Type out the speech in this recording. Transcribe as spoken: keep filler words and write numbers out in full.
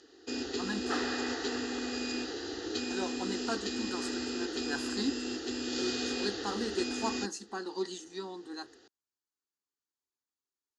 en même temps. Alors, on n'est pas du tout dans ce thématique d'Afrique. Je voudrais te parler des trois principales religions de la